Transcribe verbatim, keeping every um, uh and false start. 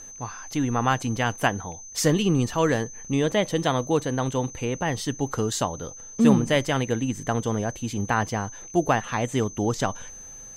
哇，这位妈妈真的赞吼！神力女超人，女儿在成长的过程当中陪伴是不可少的，所以我们在这样的一个例子当中呢，要提醒大家，不管孩子有多小，